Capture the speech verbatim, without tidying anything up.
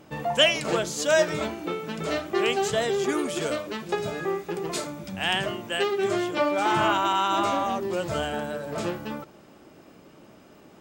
They were serving drinks as usual, and that usual crowd were there.